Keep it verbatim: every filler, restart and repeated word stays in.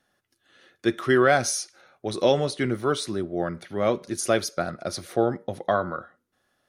The cuirass was almost universally worn throughout its lifespan as a form of armour.